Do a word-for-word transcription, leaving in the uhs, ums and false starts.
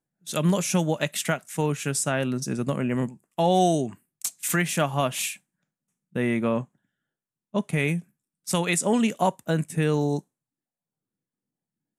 So I'm not sure what extract Fosha silence is. I don't really remember. Oh, Frisha Hush. There you go. Okay. So it's only up until